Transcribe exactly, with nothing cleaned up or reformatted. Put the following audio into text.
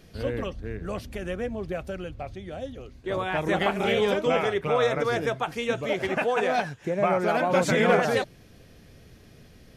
Nosotros, sí, sí. los que debemos de hacerle el pasillo a ellos. ¿Qué vas a hacer pasillo tú, gilipollas? Te voy a hacer pasillo a ti, gilipollas. Tiene los lavabos.